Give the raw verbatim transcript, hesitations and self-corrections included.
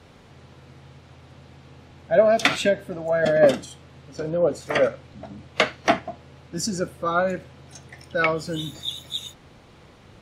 I don't have to check for the wire edge because I know it's there. This is a five thousand